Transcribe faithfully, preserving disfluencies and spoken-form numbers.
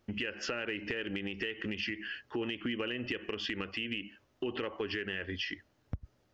rimpiazzare i termini tecnici con equivalenti approssimativi o troppo generici.